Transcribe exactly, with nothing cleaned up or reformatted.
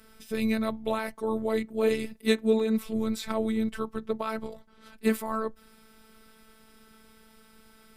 thing in a black or white way. It will influence how we interpret the Bible. If our